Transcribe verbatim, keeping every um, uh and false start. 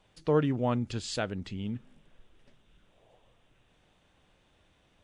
thirty-one to seventeen.